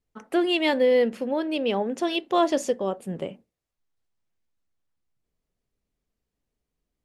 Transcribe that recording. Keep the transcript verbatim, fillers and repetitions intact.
막둥이면은 부모님이 엄청 이뻐하셨을 것 같은데.